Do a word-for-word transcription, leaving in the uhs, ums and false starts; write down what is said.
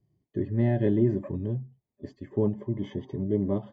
Durch mehrere Lesefunde ist die Vor- und Frühgeschichte in Bimbach